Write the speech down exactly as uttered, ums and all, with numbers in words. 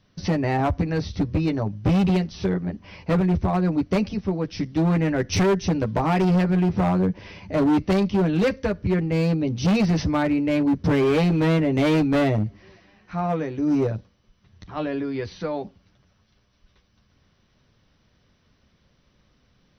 and helping us to be an obedient servant, Heavenly Father. And we thank you for what you're doing in our church and the body, Heavenly Father. And we thank you and lift up your name. In Jesus' mighty name we pray. Amen and amen. Hallelujah. Hallelujah. So